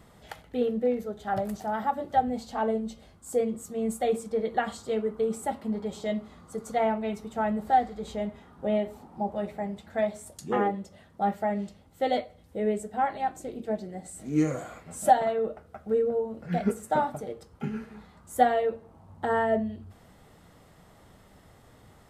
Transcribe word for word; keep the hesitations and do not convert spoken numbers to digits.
Bean Boozled challenge. Now I haven't done this challenge since me and Stacey did it last year with the second edition, so today I'm going to be trying the third edition with my boyfriend Chris yeah. and my friend Philip, who is apparently absolutely dreading this. Yeah. So we will get started. So um,